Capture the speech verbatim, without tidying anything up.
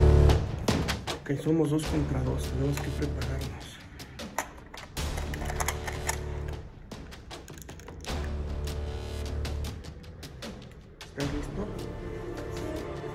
Ok, somos dos contra dos, tenemos que prepararnos. ¿Estás listo?